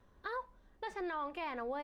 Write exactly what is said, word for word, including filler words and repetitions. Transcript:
เอ้าแล้วฉันน้องแกนะเว้ย